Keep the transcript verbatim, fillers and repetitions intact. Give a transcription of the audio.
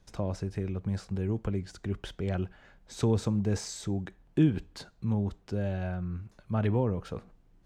ta sig till åtminstone Europa Leagues gruppspel så som det såg ut mot eh, Maribor också.